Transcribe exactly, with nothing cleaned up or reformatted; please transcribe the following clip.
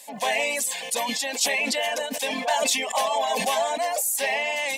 ways. Don't you change anything about you, oh, I wanna say.